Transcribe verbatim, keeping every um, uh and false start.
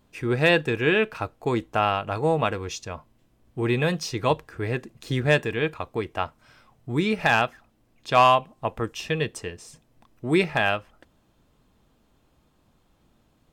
기회들을 갖고 있다라고 말해보시죠. 우리는 직업 기회, 기회들을 갖고 있다. We have job opportunities. We have